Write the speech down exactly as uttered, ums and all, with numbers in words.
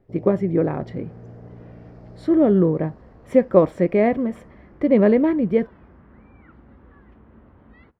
quasi violacei. Solo allora si accorse che Hermes teneva le mani dietro